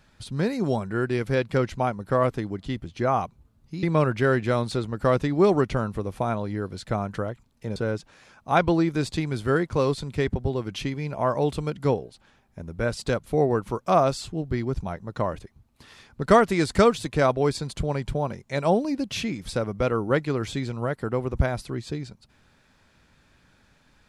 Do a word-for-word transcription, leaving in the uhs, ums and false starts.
Many wondered if head coach Mike McCarthy would keep his job. Team owner Jerry Jones says McCarthy will return for the final year of his contract. And it says, I believe this team is very close and capable of achieving our ultimate goals, and the best step forward for us will be with Mike McCarthy. McCarthy has coached the Cowboys since twenty twenty, and only the Chiefs have a better regular season record over the past three seasons.